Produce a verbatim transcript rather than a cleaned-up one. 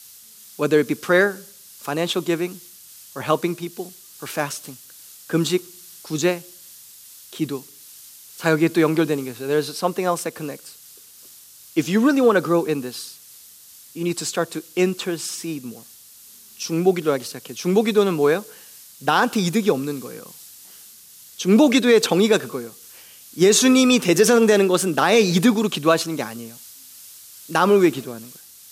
Whether it be prayer, financial giving, or helping people, or fasting. 금식, 구제, 기도. 자, 여기에 또 연결되는 게 있어요. There's something else that connects. If you really want to grow in this, you need to start to intercede more. 중보기도하기 시작해. 중보기도는 뭐예요? 나한테 이득이 없는 거예요. 중보기도의 정의가 그거예요. 예수님이 대제사장 되는 것은 나의 이득으로 기도하시는 게 아니에요. 남을 위해 기도하는 거예요.